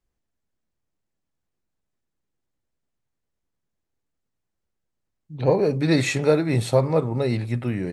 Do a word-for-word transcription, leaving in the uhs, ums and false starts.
Ya ve bir de işin garibi insanlar buna ilgi duyuyor.